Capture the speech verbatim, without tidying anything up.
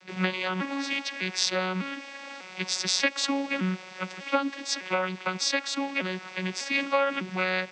It's, it's, um, it's the sex organ of the plant. It's supplying plant sex organ, and it's the environment where